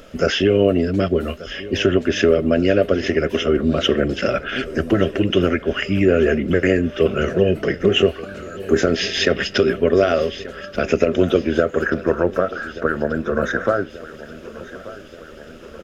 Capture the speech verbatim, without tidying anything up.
y demás, bueno, eso es lo que se va. Mañana parece que la cosa va a ir más organizada. Después los puntos de recogida de alimentos, de ropa y todo eso, pues han, se han visto desbordados, hasta tal punto que ya, por ejemplo, ropa por el momento no hace falta.